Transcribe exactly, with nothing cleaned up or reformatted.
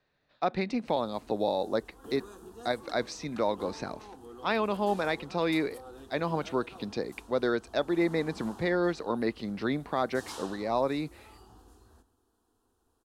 A painting falling off the wall, like it, I've I've seen it all go south. I own a home, and I can tell you, I know how much work it can take. Whether it's everyday maintenance and repairs or making dream projects a reality,